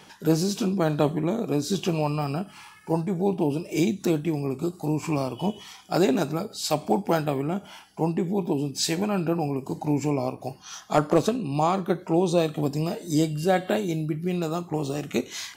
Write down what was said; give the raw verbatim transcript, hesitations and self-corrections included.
Resistant point of வியூவில் resistant ஒன்னான twenty four thousand eight thirty உங்களுக்கு க்ரூஷலாக இருக்கும். அதே நேரத்தில் சப்போர்ட் பாயிண்ட் ஆஃப் வியூவில் twenty four thousand seven hundred உங்களுக்கு க்ரூஷலாக இருக்கும். அட் ப்ரெசன்ட் மார்க்கெட் க்ளோஸ் ஆகிருக்கு பார்த்திங்கன்னா எக்ஸாக்டாக இன் பிட்வீனில் தான் க்ளோஸ் ஆகிருக்கு.